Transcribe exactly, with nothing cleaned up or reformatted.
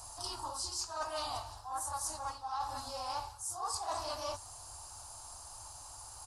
की कोशिश कर रहे हैं और सबसे बड़ी बात तो ये है सोच करके देख